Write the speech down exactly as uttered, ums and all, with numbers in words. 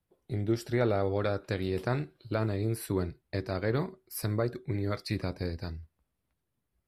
Industria-laborategietan lan egin zuen, eta gero, zenbait unibertsitateetan.